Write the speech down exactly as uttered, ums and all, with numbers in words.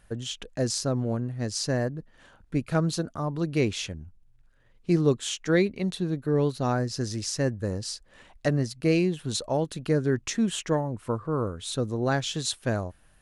as someone has said, becomes an obligation. He looked straight into the girl's eyes as he said this, and his gaze was altogether too strong for her, so the lashes fell.